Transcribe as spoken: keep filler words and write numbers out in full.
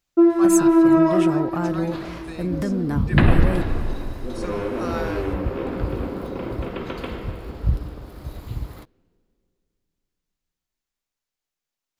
وصف يعني رجعوا قالوا انضمنا ويا ريت.